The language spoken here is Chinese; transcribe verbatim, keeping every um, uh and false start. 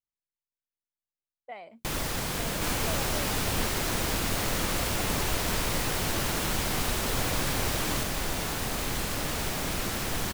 对。